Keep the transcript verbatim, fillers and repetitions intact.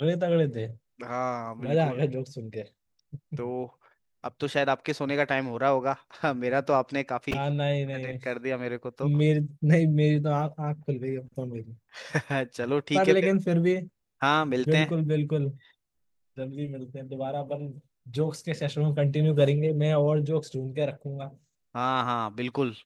तगड़े तगड़े थे। हाँ मजा आ बिल्कुल। गया जोक सुन के। तो अब तो शायद आपके सोने का टाइम हो रहा होगा। हाँ, मेरा तो आपने काफी हाँ नहीं नहीं, एंटरटेन कर दिया मेरे को तो। मेरी नहीं, मेरी तो आँख आँख खुल गई अब तो मेरी। चलो ठीक पर है फिर। लेकिन फिर भी हाँ मिलते हैं। बिल्कुल बिल्कुल, जल्दी मिलते हैं दोबारा अपन। जोक्स के सेशन को कंटिन्यू करेंगे, मैं और जोक्स ढूंढ के रखूंगा। हाँ हाँ बिल्कुल।